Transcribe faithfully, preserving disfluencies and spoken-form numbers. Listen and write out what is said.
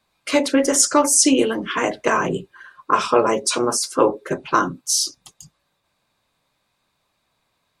Cedwid Ysgol Sul yng Nghaergau a Choleg Thomas Ffowc y Plant.